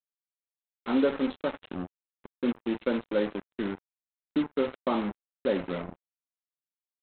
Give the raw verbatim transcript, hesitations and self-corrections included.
Under construction, simply translated to super fun playground.